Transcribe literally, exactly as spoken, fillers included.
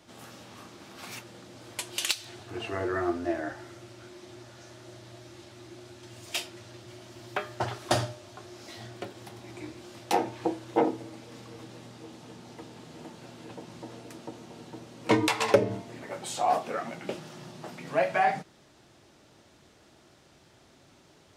Just right around there. I got the saw up there. I'm going to be right back.